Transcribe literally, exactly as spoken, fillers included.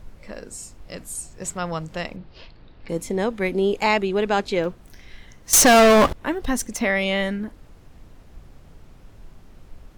because it's it's my one thing. Good to know, Brittany. Abby, what about you? So I'm a pescatarian.